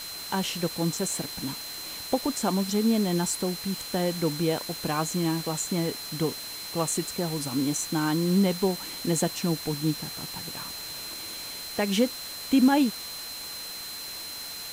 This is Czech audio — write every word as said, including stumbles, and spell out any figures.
až do konce srpna. Pokud samozřejmě nenastoupí v té době o prázdninách vlastně do klasického zaměstnání nebo nezačnou podnikat a tak dále. Takže ty mají